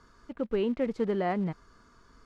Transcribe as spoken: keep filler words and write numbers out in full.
paint அடிச்சதுல